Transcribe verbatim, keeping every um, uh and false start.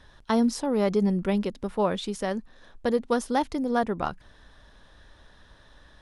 "I am sorry I didn't bring it before," she said, "but it was left in the letter box."